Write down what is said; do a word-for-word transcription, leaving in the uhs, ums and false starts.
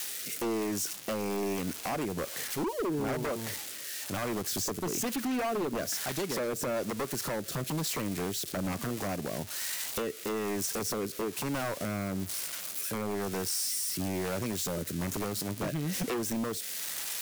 is a, an audiobook. Ooh. Not a book. An audiobook specifically. Specifically audiobook. Yes. I dig it. So it's a, the book is called Talking to Strangers by Malcolm Gladwell. It is, so it, it came out um, earlier this year. I think it was uh, like a month ago or something like that. Mm-hmm. It was the most